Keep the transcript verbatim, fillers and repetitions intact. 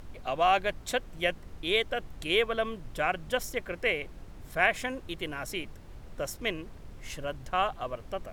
अवागच्छत् यत् एतत् केवलं जार्जस्य कृते फ्याशन् इति नासीत्, तस्मिन् श्रद्धा अवर्तत।